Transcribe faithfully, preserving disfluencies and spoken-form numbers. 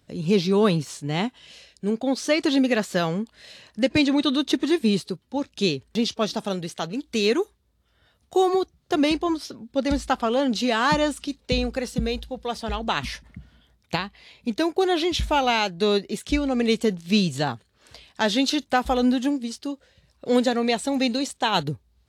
em regiões, né? Num conceito de imigração, depende muito do tipo de visto. Por quê? A gente pode estar falando do estado inteiro, como também podemos estar falando de áreas que têm um crescimento populacional baixo, tá? Então, quando a gente fala do Skill Nominated Visa, a gente está falando de um visto onde a nomeação vem do estado.